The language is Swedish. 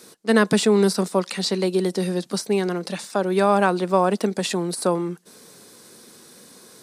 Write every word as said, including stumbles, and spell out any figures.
den här personen som folk kanske lägger lite huvudet på sned när de träffar. Och jag har aldrig varit en person som